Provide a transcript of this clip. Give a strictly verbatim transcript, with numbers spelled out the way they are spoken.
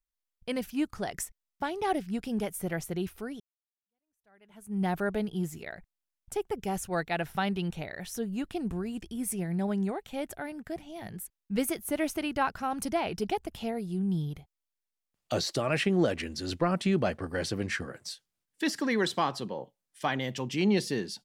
In a few clicks, find out if you can get Sittercity free. Getting started has never been easier. Take the guesswork out of finding care so you can breathe easier knowing your kids are in good hands. Visit Sittercity dot com today to get the care you need. Astonishing Legends is brought to you by Progressive Insurance. Fiscally responsible, financial geniuses,